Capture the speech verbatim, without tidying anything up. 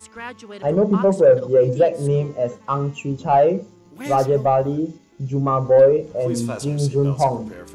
Graduated I know people who have the exact name as Ang Chwee Chai, Rajabali, Juma Boy, and Jing Jun Hong.